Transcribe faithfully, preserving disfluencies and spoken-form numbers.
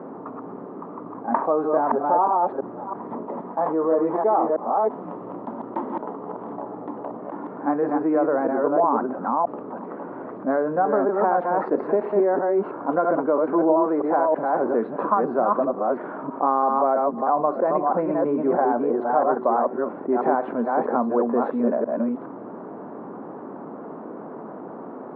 And close down the top, and you're ready to go. All right? And this is the other end of the wand. Now, there are a number of attachments that fit here. I'm not going to go through all the attachments because there's tons of them. Uh, but almost any cleaning need you have is covered by the attachments that come with this unit.